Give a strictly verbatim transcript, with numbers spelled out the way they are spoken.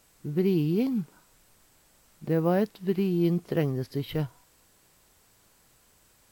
Vrien. Det var et vrient regnestykke.